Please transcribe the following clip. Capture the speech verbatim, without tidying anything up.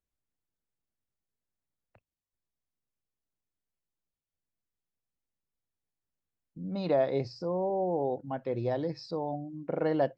Mira, esos materiales son relativos